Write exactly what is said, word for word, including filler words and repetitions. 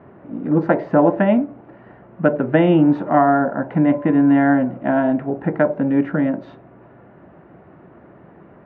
it looks like cellophane, but the veins are, are connected in there and, and will pick up the nutrients.